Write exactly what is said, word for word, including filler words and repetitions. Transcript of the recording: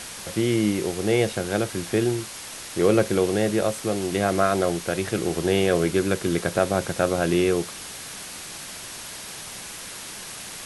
في أغنية شغالة في الفيلم، يقول لك الأغنية دي أصلا ليها معنى وتاريخ الأغنية، ويجيب لك اللي كتبها كتبها ليه.